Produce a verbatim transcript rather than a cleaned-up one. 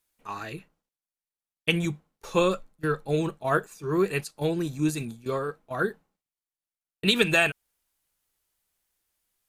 eye, and you put your own art through it, and it's only using your art, and even then,